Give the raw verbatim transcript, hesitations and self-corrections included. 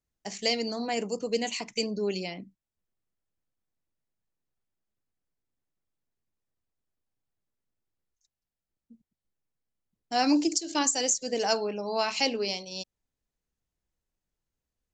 افلام ان هم يربطوا بين الحاجتين دول يعني. آه، ممكن تشوف عسل اسود الاول، هو حلو يعني.